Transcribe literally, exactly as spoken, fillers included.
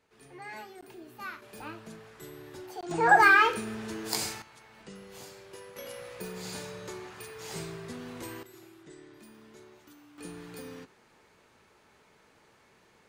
妈妈有披萨，来，请出来。